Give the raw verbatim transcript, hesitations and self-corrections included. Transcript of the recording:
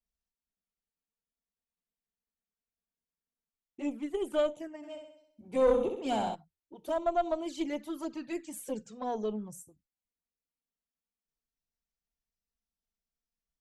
E bir de zaten hani gördüm ya, utanmadan bana jileti uzatıyor, diyor ki sırtıma alır mısın?